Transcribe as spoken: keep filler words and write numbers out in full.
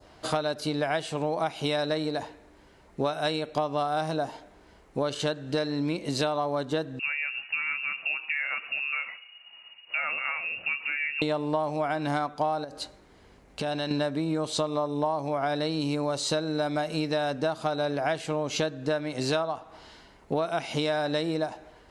دخلت العشر أحيا ليله وأيقظ أهله وشد المئزر وجد رضي الله عنها قالت: كان النبي صلى الله عليه وسلم إذا دخل العشر شد مئزره وأحيا ليله